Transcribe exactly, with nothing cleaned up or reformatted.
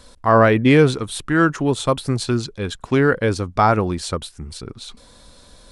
Our ideas of spiritual substances as clear as of bodily substances.